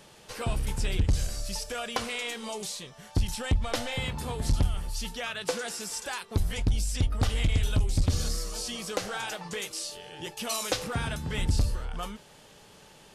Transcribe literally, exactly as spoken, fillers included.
Coffee table, she studied hand motion. She drank my man potion. She got a dress in stock with Vicky's Secret hand lotion. She's a rider bitch, you call me Prada bitch. My